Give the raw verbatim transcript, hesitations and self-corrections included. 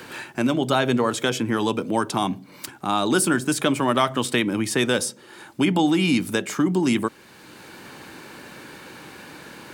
And then we'll dive into our discussion here a little bit more, Tom. Uh, listeners, this comes from our doctrinal statement. We say this: we believe that true believers